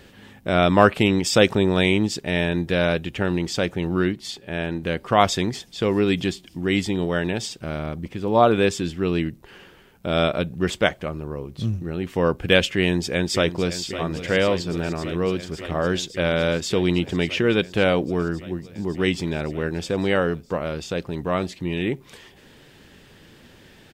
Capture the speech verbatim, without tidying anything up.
uh, marking cycling lanes and uh, determining cycling routes and uh, crossings. So really just raising awareness uh, because a lot of this is really uh, a respect on the roads, mm. really, for pedestrians and cyclists on the trails and then on the roads with cars. Uh, so we need to make sure that uh, we're, we're we're raising that awareness, and we are a cycling bronze community.